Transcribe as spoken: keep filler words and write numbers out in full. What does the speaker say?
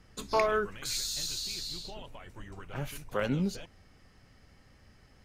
Sparks. I have friends?